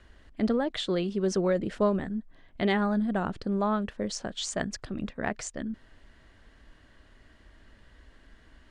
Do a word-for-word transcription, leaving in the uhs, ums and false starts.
Intellectually, he was a worthy foeman, and Alan had often longed for such sense coming to Rexton.